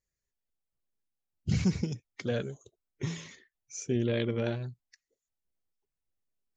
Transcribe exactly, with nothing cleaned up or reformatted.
Claro. Sí, la verdad.